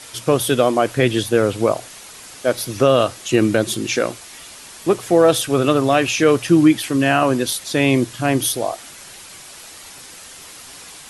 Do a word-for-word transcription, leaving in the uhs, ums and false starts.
It's posted on my pages there as well. That's The Jim Benson Show. Look for us with another live show two weeks from now in this same time slot.